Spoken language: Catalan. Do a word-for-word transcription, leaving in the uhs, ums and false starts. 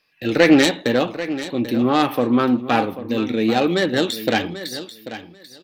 El regne, però, continuava formant part del reialme dels francs.